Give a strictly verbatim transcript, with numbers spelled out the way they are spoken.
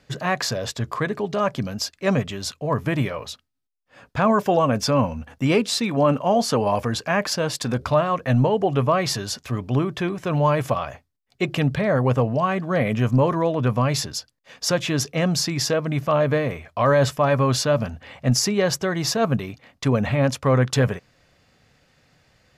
access to critical documents, images, or videos. Powerful on its own, the H C one also offers access to the cloud and mobile devices through Bluetooth and Wi-Fi. It can pair with a wide range of Motorola devices, such as M C seventy-five A, R S five oh seven, and C S thirty seventy to enhance productivity.